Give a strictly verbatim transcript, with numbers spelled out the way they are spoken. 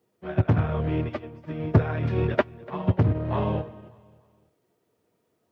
How many M Cs I eat up?